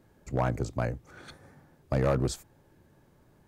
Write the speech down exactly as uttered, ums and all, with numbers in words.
wine because my my yard was